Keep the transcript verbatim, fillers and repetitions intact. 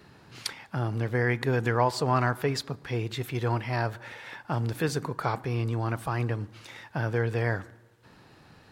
Um, they're very good. They're also on our Facebook page if you don't have um, the physical copy and you want to find them. Uh, they're there.